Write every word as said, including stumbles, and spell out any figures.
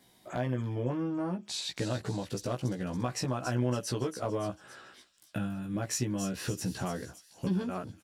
einem Monat, genau, ich gucke mal auf das Datum, ja genau, maximal einen Monat zurück, aber äh, maximal vierzehn Tage runterladen. Mhm.